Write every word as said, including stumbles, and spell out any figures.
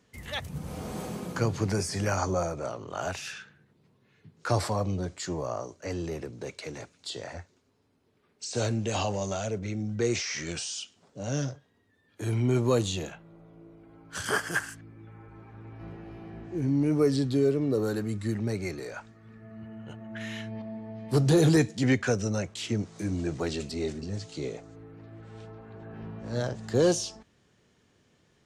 Kapıda silahlı adamlar, kafamda çuval, ellerimde kelepçe. Sende havalar bin beş yüz. Ha? Ümmü bacı. Ümmü bacı diyorum da böyle bir gülme geliyor. Bu devlet gibi kadına kim Ümmü bacı diyebilir ki? Ha, kız?